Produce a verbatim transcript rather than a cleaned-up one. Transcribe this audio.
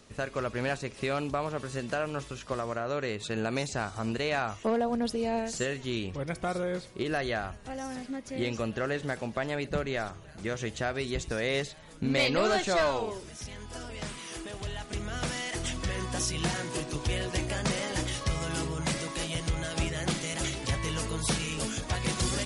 Empezar con la primera sección, vamos a presentar a nuestros colaboradores en la mesa. Andrea. Hola, buenos días. Sergi. Buenas tardes. Ilaya. Hola, buenas noches. Y en controles me acompaña Vitoria. Yo soy Xavi y esto es Menudo, Menudo Show. Show. Me siento bien, me huele a primavera, menta, cilantro y tu piel de canela. Todo lo bonito que hay en una vida entera, ya te lo consigo, pa' que tú me